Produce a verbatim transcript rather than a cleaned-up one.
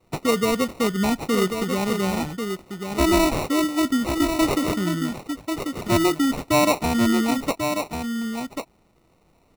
تعداد خدمت فرستیگر رو دارم. همه صلح دوستی خوششون میاد. همه دوستدار امنیت